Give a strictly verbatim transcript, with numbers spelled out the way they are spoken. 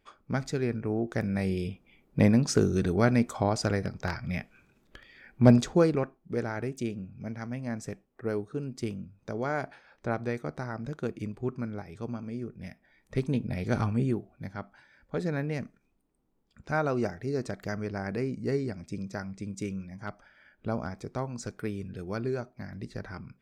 มักจะเรียนรู้กันในในหนังสือหรือว่าในคอร์สอะไรต่างๆเนี่ยมันช่วยลดเวลาได้จริงมันทำให้งานเสร็จเร็วขึ้นจริงแต่ว่าตราบใดก็ตามถ้าเกิด input มันไหลเข้ามาไม่หยุดเนี่ยเทคนิคไหนก็เอาไม่อยู่นะครับเพราะฉะนั้นเนี่ยถ้าเราอยากที่จะจัดการเวลาได้ได้อย่างจริงจังจริงๆนะครับเราอาจจะต้องสกรีนหรือว่าเลือกงานที่จะท